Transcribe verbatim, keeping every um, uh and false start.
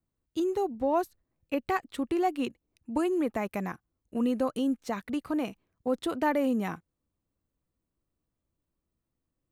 ᱤᱧ ᱫᱚ ᱵᱚᱥ ᱮᱴᱟᱜ ᱪᱷᱩᱴᱤ ᱞᱟᱹᱜᱤᱫ ᱵᱟᱹᱧ ᱢᱮᱛᱟᱭ ᱠᱟᱱᱟ ᱾ ᱩᱱᱤ ᱫᱚ ᱤᱧ ᱪᱟᱹᱠᱨᱤ ᱠᱷᱚᱱᱮ ᱚᱪᱚᱜ ᱫᱟᱲᱮ ᱟᱹᱧᱟ ᱾